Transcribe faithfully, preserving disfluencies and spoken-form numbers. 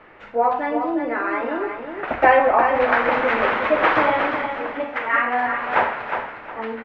twelve ninety-nine. Guys, also, you can make kitchen, you can